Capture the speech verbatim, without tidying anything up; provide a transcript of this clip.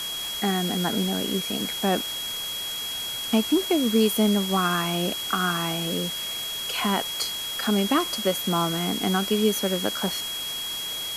um, and let me know what you think. But I think the reason why I kept coming back to this moment, and I'll give you sort of the cliff